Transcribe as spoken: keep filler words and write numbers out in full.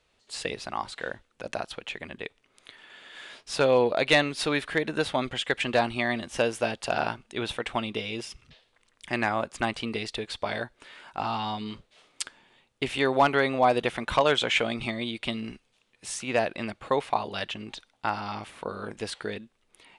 saves an Oscar, that that's what you're going to do. So again, so we've created this one prescription down here, and it says that uh, it was for twenty days, and now it's nineteen days to expire. Um, if you're wondering why the different colors are showing here, you can see that in the profile legend uh, for this grid.